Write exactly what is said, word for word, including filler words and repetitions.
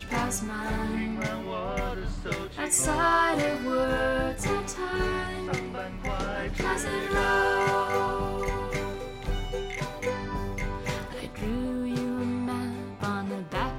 past mine. Outside of words or time, a pleasant road. I drew you a map on the back